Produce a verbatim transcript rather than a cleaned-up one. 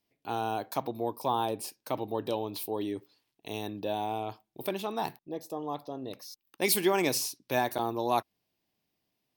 uh, a couple more Clydes, a couple more Dolans for you, and uh, we'll finish on that. Next on Locked On Knicks. Thanks for joining us back on the Locked